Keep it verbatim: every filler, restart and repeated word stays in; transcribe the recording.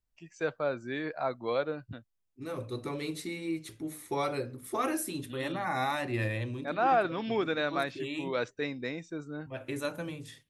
que que você ia fazer agora? Não, totalmente, tipo, fora. Fora, assim, tipo, é na Hum. área, é É muito nada, não interessante, muda, eu né? Mas, tipo, gostei. as tendências, né? Mas- Exatamente.